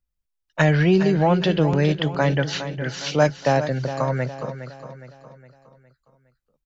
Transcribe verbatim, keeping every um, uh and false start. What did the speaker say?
I really wanted a way to kind of reflect that in the comic book.